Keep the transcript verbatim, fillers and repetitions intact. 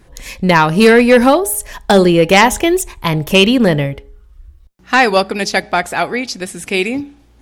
Now, here are your hosts, Aaliyah Gaskins and Katie Leonard. Hi, welcome to Checkbox Outreach. This is Katie.